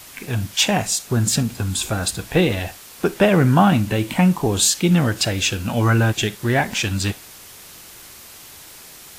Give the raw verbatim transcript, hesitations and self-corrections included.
and chest when symptoms first appear, but bear in mind they can cause skin irritation or allergic reactions if